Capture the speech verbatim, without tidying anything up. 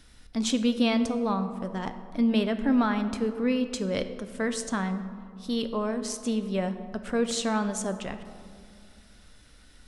And she began to long for that, and made up her mind to agree to it the first time he or Stevia approached her on the subject.